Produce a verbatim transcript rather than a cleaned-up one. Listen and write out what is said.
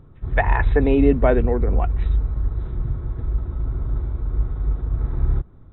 fascinated by the Northern Lights.